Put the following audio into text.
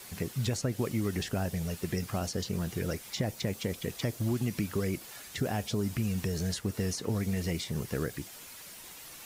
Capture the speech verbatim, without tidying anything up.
Okay, just like what you were describing, like the bid process you went through, like check, check, check, check, check. Wouldn't it be great to actually be in business with this organization with the R I P Y?